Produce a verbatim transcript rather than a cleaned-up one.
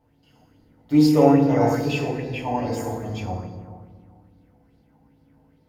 دوست دارم توسط شهرت شما احساس نشم.